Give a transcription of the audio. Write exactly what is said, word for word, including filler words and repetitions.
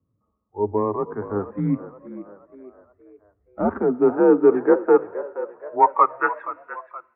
وباركها فيه، أخذ هذا الجسد وقدسه